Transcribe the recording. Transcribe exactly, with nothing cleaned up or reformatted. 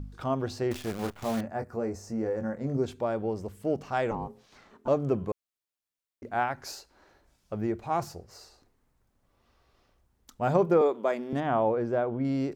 conversation we're calling Ecclesia. In our English Bible is the full title of the book, The Acts of the Apostles. My hope, though, by now is that we